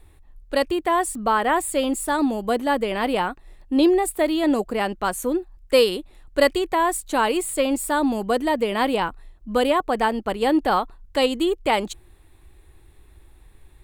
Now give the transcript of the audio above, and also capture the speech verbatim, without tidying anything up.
प्रति तास बारा सेंट्सचा मोबदला देणाऱ्या निम्न स्तरीय नोकऱ्यांपासून ते प्रति तास चाळीस सेंट्सचा मोबदला देणाऱ्या बऱ्या पदांपर्यंत कैदी त्यांच्या